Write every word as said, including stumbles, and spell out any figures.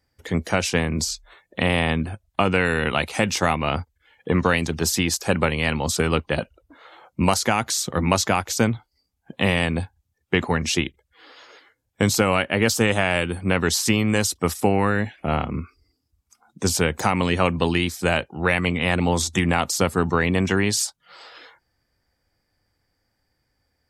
concussions and other like head trauma in brains of deceased headbutting animals. So they looked at muskox or muskoxen and bighorn sheep. And so I, I guess they had never seen this before. Um, this is a commonly held belief that ramming animals do not suffer brain injuries.